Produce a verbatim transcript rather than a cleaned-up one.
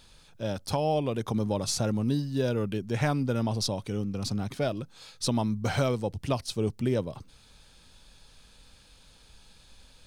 eh, tal och det kommer vara ceremonier och det, det händer en massa saker under en sån här kväll som man behöver vara på plats för att uppleva.